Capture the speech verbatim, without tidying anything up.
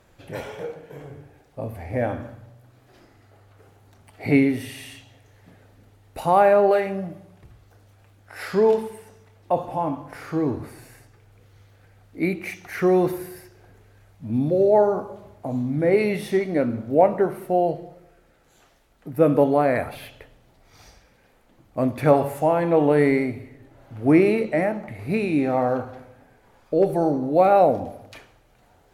of him. He's piling truth upon truth, each truth more amazing and wonderful than the last, until finally we and he are overwhelmed